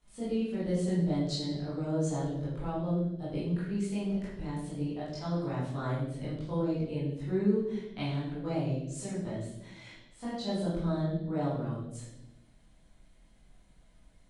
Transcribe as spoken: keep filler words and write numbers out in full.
The necessity for this invention arose out of the problem of increasing the capacity of telegraph lines employed in through and way service, such as upon railroads.